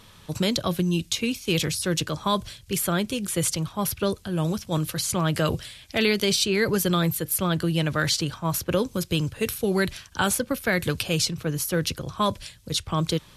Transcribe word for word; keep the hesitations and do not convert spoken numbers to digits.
of a new two-theatre surgical hub beside the existing hospital, along with one for Sligo. Earlier this year, it was announced that Sligo University Hospital was being put forward as the preferred location for the surgical hub, which prompted